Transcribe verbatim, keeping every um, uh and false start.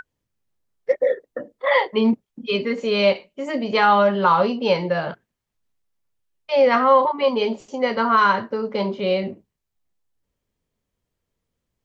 林俊杰这些就是比较老一点的。对，然后后面年轻的的话都感觉